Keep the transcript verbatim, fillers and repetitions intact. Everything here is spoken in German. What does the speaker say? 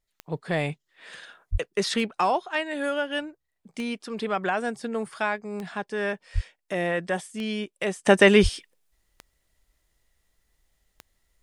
Okay. Äh, es schrieb auch eine Hörerin, die zum Thema Blasenentzündung Fragen hatte, äh, dass sie es tatsächlich